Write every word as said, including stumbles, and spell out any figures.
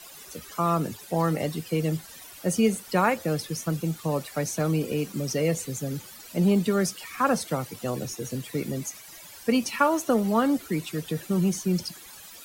to calm, inform, educate him, as he is diagnosed with something called trisomy eight mosaicism, and he endures catastrophic illnesses and treatments. But he tells the one creature to whom he seems to